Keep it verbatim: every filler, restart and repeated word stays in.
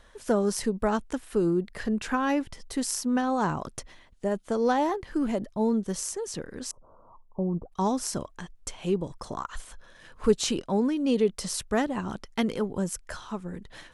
Those who brought the food contrived to smell out that the lad who had owned the scissors owned also a tablecloth, which he only needed to spread out, and it was covered